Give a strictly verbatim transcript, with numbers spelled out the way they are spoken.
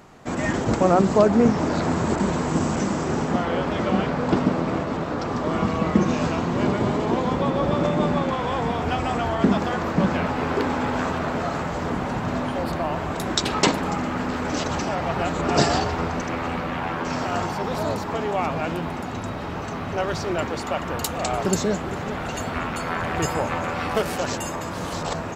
Want to unplug me? Never seen that perspective uh, before.